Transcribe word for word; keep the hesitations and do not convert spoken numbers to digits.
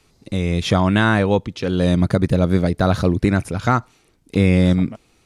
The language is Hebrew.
שהעונה האירופית של מכבי תל אביב הייתה לחלוטין הצלחה.